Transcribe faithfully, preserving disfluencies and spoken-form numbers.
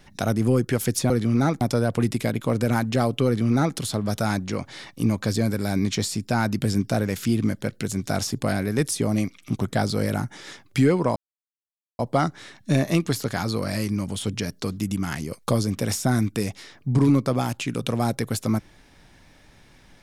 Tra di voi più affezionato di un altro della politica ricorderà già autore di un altro salvataggio in occasione della necessità di presentare le firme per presentarsi poi alle elezioni, in quel caso era Più Europa, eh, e in questo caso è il nuovo soggetto di Di Maio. Cosa interessante, Bruno Tabacci lo trovate questa mattina